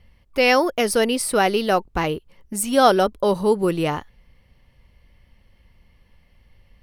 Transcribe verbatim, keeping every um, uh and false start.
তেওঁ এজনী ছোৱালী লগ পায় যি অলপ অহৌবলিয়া।